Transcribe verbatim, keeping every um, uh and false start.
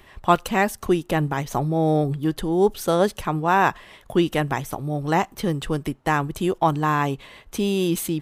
พอดแคสต์คุยกันบ่ายสองโมง YouTube เซิร์ชคำว่าคุยกันบ่ายสองโมงและเชิญชวนติดตามวิทยุออนไลน์ที่ ซี